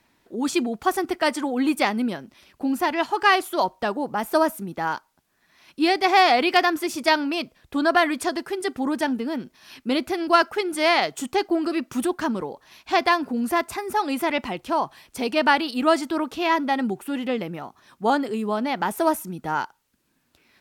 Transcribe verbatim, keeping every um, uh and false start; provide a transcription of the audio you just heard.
오십오 퍼센트까지로 올리지 않으면 공사를 허가할 수 없다고 맞서왔습니다. 이에 대해 에릭 아담스 시장 및 도너반 리처드 퀸즈 보로장 등은 맨해튼과 퀸즈의 주택 공급이 부족하므로 해당 공사 찬성 의사를 밝혀 재개발이 이루어지도록 해야 한다는 목소리를 내며 원 의원에 맞서왔습니다.